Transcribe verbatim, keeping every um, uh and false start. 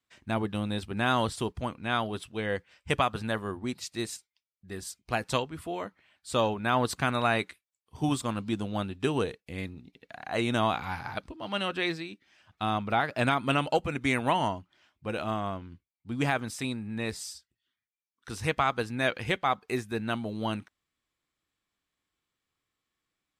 Now we're doing this, but now it's to a point now it's where hip hop has never reached this this plateau before. So now it's kind of like, who's going to be the one to do it? And I, you know, I, I put my money on Jay-Z, um, but I and I'm and I'm open to being wrong. But um, we, we haven't seen this because hip hop is never hip hop is the number one